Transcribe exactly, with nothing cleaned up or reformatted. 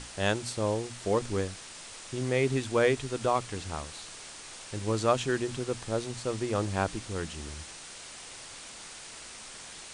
And so, forthwith, he made his way to the doctor's house, and was ushered into the presence of the unhappy clergyman.